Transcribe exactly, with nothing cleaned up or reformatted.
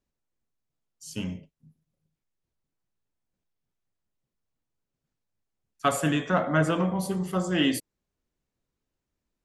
sim. Facilita, mas eu não consigo fazer isso.